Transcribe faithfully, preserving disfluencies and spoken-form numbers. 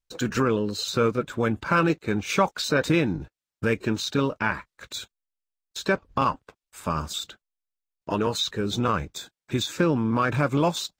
to drills so that when panic and shock set in, they can still act. Step up, fast. On Oscars night, his film might have lost